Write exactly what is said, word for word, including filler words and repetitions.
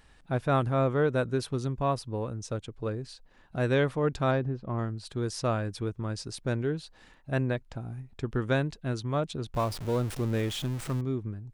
I found, however, that this was impossible in such a place. I therefore tied his arms to his sides with my suspenders and necktie, to prevent as much as possible inflammation from movement.